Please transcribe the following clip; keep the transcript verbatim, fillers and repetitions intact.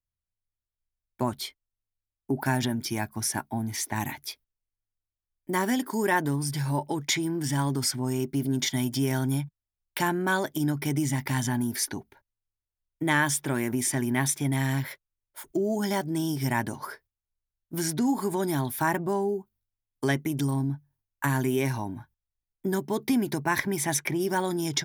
Poď, ukážem ti, ako sa oň starať. Na veľkú radosť ho očím vzal do svojej pivničnej dielne, kam mal inokedy zakázaný vstup. Nástroje viseli na stenách v úhľadných radoch. Vzduch voňal farbou, lepidlom a liehom. No pod týmito pachmi sa skrývalo niečo